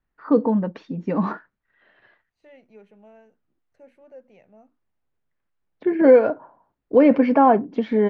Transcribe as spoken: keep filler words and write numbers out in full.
特供的啤酒。是有什么特殊的点吗？就是我也不知道，就是